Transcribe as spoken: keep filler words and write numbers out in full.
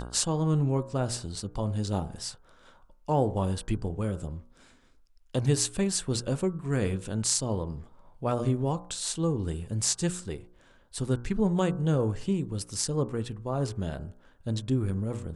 Solomon wore glasses upon his eyes. All wise people wear them. And his face was ever grave and solemn, while he walked slowly and stiffly, so that people might know he was the celebrated wise man, and do him reverence.